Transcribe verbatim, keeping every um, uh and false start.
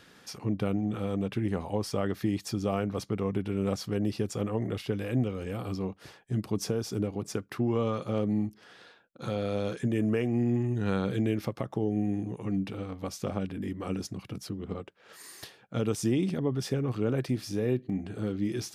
Und dann äh, natürlich auch aussagefähig zu sein. Was bedeutet denn das, wenn ich jetzt an irgendeiner Stelle ändere? Ja, also im Prozess, in der Rezeptur, ähm, äh, in den Mengen, äh, in den Verpackungen und äh, was da halt eben alles noch dazu gehört. Äh, das sehe ich aber bisher noch relativ selten. Äh, wie ist